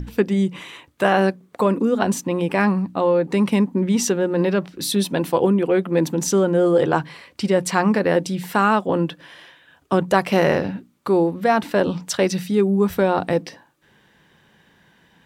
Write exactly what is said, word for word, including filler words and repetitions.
fordi der går en udrensning i gang, og den kan enten vise sig ved, at man netop synes, man får ondt i ryggen, mens man sidder ned, eller de der tanker der, de farer rundt, og der kan gå i hvert fald tre til fire uger før, at